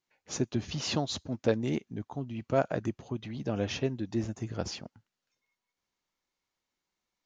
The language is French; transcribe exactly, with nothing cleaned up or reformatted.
Cette fission spontanée ne conduit pas à des produits dans la chaîne de désintégration.